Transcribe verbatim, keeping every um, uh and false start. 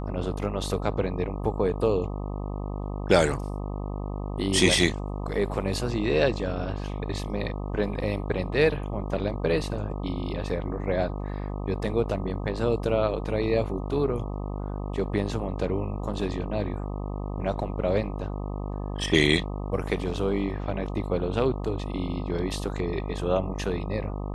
A nosotros nos toca aprender un poco de todo. Claro, Y sí, bueno, sí. eh, con esas ideas ya es me- pren- emprender, montar la empresa y hacerlo real. Yo tengo también pensado otra, otra idea a futuro. Yo pienso montar un concesionario, una compraventa, Sí. porque yo soy fanático de los autos y yo he visto que eso da mucho dinero.